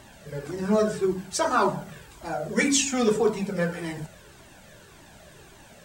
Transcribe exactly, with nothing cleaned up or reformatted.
in order to somehow uh, reach through the fourteenth Amendment and